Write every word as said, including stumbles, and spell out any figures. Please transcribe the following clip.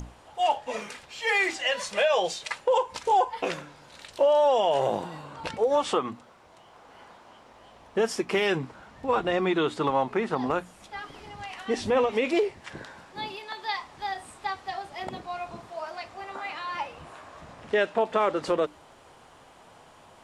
Oh, jeez, it smells. Oh, awesome. That's the can. What, the hammy is still in one piece, I'm like. You smell it, Mickey? No, you know the, the stuff that was in the bottle before, like went in my eyes. Yeah, it popped out, it sort of...